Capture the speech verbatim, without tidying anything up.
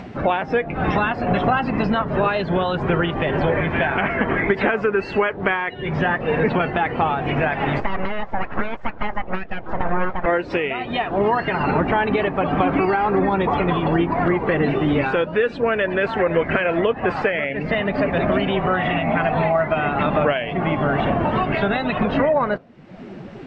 Classic? Classic. The Classic does not fly as well as the refit, is what we found. Because so, of the swept back. Exactly, the swept back pods, exactly. R C. Not yet, we're working on it. We're trying to get it, but, but for round one, it's going to be re refit as the... Uh, so this one and this one will kind of look the same. The same, except the three D version and kind of more of a, of a right. two D version. So then the control on it...